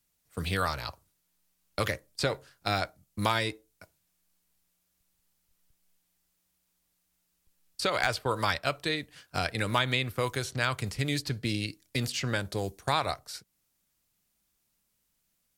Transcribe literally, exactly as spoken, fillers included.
from here on out. Okay, so uh, my so as for my update, uh, you know, my main focus now continues to be instrumental products.